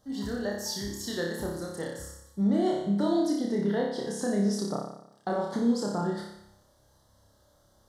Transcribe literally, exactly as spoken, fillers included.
Une vidéo là-dessus si jamais ça vous intéresse. Mais dans l'Antiquité grecque, ça n'existe pas. Alors pour nous, ça paraît